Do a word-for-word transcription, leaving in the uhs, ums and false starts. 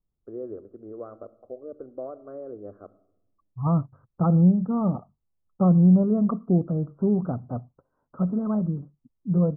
ประเทศเหลือมันจะมีวางแบบโค้งเออเป็นบอสไหมอะไรเงี้ยครับอ๋อตอนนี้ก็ตอนนี้ในเรื่องก็ปูไปสู้กับแบบเขาจะเรียกว่าดีโดย